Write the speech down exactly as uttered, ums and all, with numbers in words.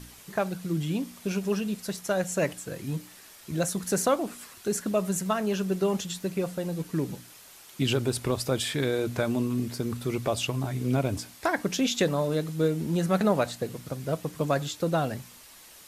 ciekawych ludzi, którzy włożyli w coś całe serce i, i dla sukcesorów to jest chyba wyzwanie, żeby dołączyć do takiego fajnego klubu. I żeby sprostać temu, tym, którzy patrzą na im na ręce. Tak, oczywiście, no jakby nie zmarnować tego, prawda, poprowadzić to dalej.